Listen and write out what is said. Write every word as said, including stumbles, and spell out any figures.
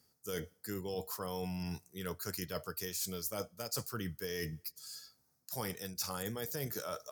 the Google Chrome, you know, cookie deprecation is that that's a pretty big point in time, I think. Uh,